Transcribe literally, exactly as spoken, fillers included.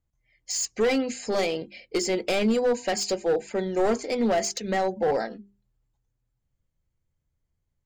Spring Fling is an annual festival for North and West Melbourne.